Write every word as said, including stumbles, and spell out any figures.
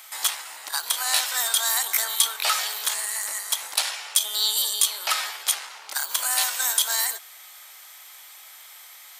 அம்மாவை வாங்க முடியுமா நீயும் அம்மாவை வாங்க